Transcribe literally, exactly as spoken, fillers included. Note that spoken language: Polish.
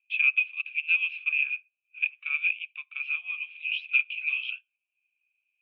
Dziadów odwinęło swoje rękawy i pokazało również znaki loży.